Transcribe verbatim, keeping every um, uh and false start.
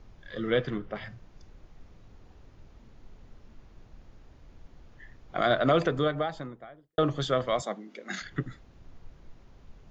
الولايات المتحدة. انا أنا قلت ادولك بقى عشان نتعادل كده ونخش بقى في اصعب من كده.